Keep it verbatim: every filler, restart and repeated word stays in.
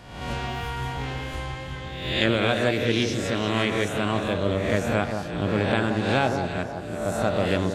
E allora Lazzari Felici siamo noi questa notte con l'orchestra napoletana di jazz. In passato abbiamo